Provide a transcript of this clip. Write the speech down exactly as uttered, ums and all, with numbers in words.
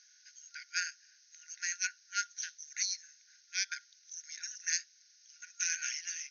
แต่ว่ามึงรู้ไหมว่าว่ากูได้ยินว่าแบบกูมีลูกนะกูน้ำตาไหลเลย